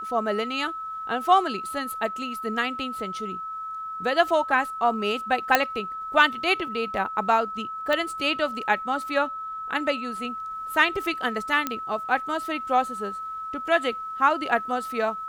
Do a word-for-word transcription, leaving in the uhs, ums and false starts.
for millennia and formally since at least the nineteenth century. Weather forecasts are made by collecting quantitative data about the current state of the atmosphere and by using scientific understanding of atmospheric processes to project how the atmosphere